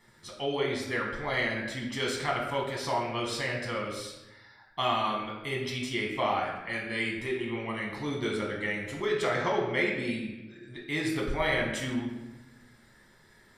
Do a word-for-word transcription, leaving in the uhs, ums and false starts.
It's always their plan to just kind of focus on Los Santos um, in G T A five, and they didn't even want to include those other games, which I hope maybe is the plan to